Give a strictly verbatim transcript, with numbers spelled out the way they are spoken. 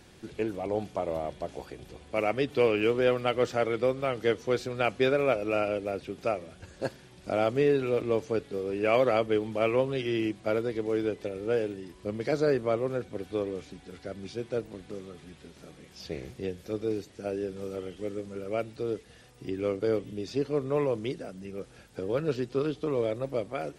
el balón para Paco Gento. Para mí todo, yo veo una cosa redonda, aunque fuese una piedra la, la, la chutaba. Para mí lo, lo fue todo. Y ahora veo un balón y parece que voy detrás de él. Y, pues en mi casa hay balones por todos los sitios, camisetas por todos los sitios también. Sí. Y entonces está lleno de recuerdos, me levanto y los veo. Mis hijos no lo miran, digo, pero bueno, si todo esto lo ganó papá.